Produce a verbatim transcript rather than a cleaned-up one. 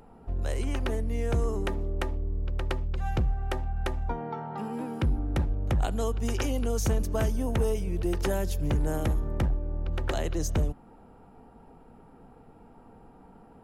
May many oh. Mm. I no be innocent by you where you they judge me now. By this time.